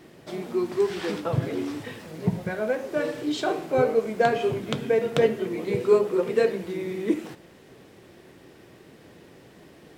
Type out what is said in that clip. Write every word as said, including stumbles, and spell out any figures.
Il chante pas Govida, Govidu, pen, pen, Govidu, Govida, Bidu.